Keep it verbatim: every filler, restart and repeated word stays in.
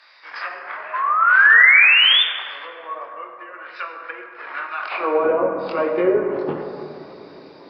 A little uh, boat there to sell bait, and I'm not sure what else right there.